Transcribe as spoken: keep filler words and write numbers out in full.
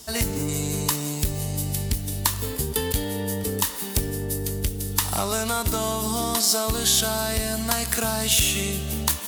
Але надовго залишає найкращі